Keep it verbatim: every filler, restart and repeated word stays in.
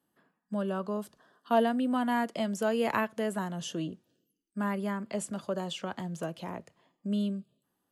ملا گفت حالا میماند امضای عقد زناشویی. مریم اسم خودش را امضا کرد. میم